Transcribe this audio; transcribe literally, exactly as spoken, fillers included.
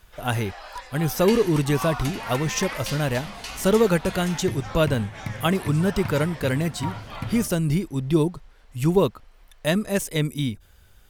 आहे आणि सौर ऊर्जेसाठी आवश्यक असणाऱ्या सर्व घटकांचे उत्पादन आणि उन्नतीकरण करण्याची ही संधी उद्योग, युवक, एमएसएमई